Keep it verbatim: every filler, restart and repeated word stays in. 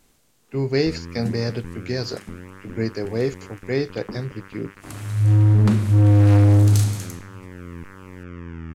Two waves can be added together to create a wave of greater amplitude.